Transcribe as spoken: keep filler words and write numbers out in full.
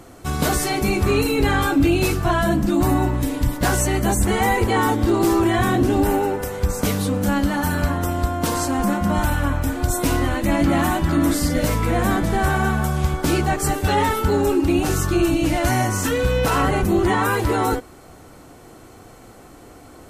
Δώσε τη δύναμη παντού, φτάσε τα αστέρια του ουρανού. Σκέψου καλά πως αγαπά, στην αγκαλιά του σε κρατά. Κοίταξε φεύγουν οι σκιές, πάρε κουράγιο.